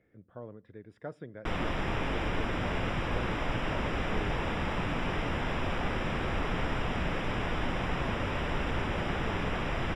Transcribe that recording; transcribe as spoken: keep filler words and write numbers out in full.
in Parliament today discussing that.